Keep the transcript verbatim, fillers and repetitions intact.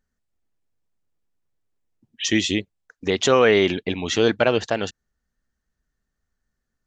Sí, sí. De hecho, el, el Museo del Prado está, no